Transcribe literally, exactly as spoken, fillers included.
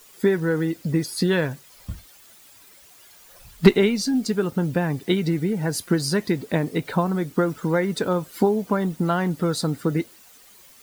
February this year. The Asian Development Bank (A D B) has projected an economic growth rate of four point nine percent for the